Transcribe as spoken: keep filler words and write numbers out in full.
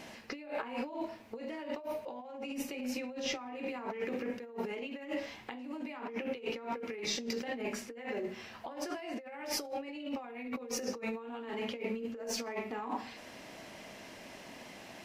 Clear? I hope with the help of all these things you will surely be able to prepare very well, and you will be able to take your preparation to the next level. Also guys, there are so many important courses going on on Unacademy Plus right now.